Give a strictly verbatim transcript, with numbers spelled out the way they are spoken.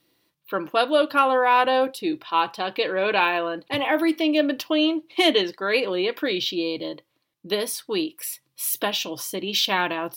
From Pueblo, Colorado to Pawtucket, Rhode Island, and everything in between, it is greatly appreciated. This week's special city shoutouts